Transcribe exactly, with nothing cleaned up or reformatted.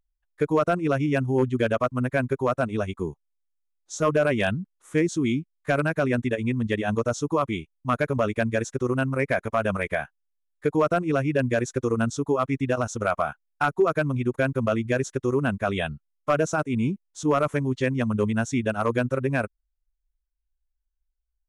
Kekuatan ilahi Yan Huo juga dapat menekan kekuatan ilahiku. Saudara Yan, Fei Sui, karena kalian tidak ingin menjadi anggota suku api, maka kembalikan garis keturunan mereka kepada mereka. Kekuatan ilahi dan garis keturunan suku api tidaklah seberapa. Aku akan menghidupkan kembali garis keturunan kalian. Pada saat ini, suara Feng Wuchen yang mendominasi dan arogan terdengar.